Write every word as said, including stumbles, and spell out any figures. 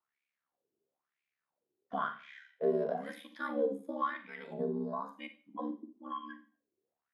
Var. Eee, Azize Sultan Yalısı var. Böyle inanılmaz büyük bir balıklı var.